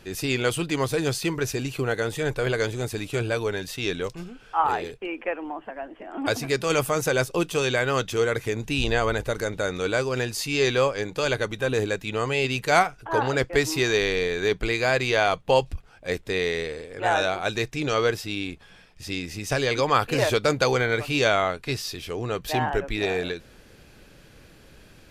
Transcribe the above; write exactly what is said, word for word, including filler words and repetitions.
Sí, en los últimos años siempre se elige una canción, esta vez la canción que se eligió es Lago en el Cielo. Uh-huh. Ay, eh, sí, qué hermosa canción. Así que todos los fans a las ocho de la noche, hora argentina, van a estar cantando Lago en el Cielo en todas las capitales de Latinoamérica, como Ay, una especie de, de plegaria pop, este, claro. nada, al destino, a ver si, si, si sale algo más, qué sé yo, tanta buena energía, qué sé yo, uno claro, siempre pide... Claro.